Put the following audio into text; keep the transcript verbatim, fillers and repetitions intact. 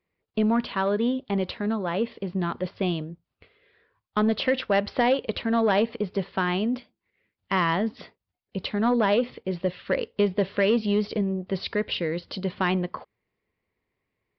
Immortality and eternal life is not the same. On the church website, eternal life is defined as eternal life is the, fra- is the phrase used in the scriptures to define the